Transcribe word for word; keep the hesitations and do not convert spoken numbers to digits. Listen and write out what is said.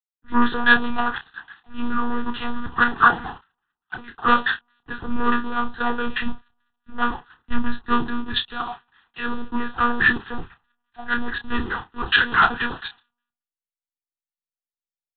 Using any marks, you know where we can find power. And you crunch is the morning without salvation. Now, you will still do this job. Even if we acknowledge you for. In the next video, we'll show you how to do it.